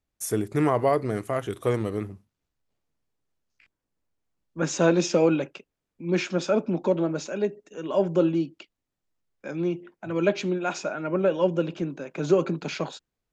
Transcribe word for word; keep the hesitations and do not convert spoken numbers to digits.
بس الاتنين مع بعض ما ينفعش يتقارن ما بينهم. بس أنا لسه اقول لك، مش مساله مقارنه، مساله الافضل ليك. فاهمني؟ انا ما بقولكش مين الاحسن، انا بقول لك الافضل ليك انت كذوقك انت الشخصي.